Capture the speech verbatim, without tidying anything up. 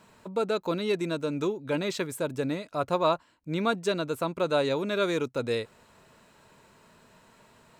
ಹಬ್ಬದ ಕೊನೆಯ ದಿನದಂದು ಗಣೇಶ ವಿಸರ್ಜನೆ ಅಥವಾ ನಿಮಜ್ಜನದ ಸಂಪ್ರದಾಯವು ನೆರವೇರುತ್ತದೆ.